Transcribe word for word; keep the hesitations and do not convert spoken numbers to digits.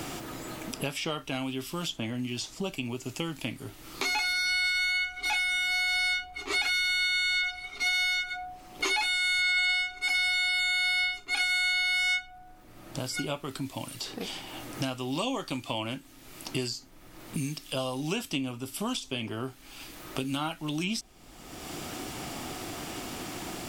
F sharp down with your first finger, and you're just flicking with the third finger. That's the upper component. Now the lower component is a lifting of the first finger, but not release.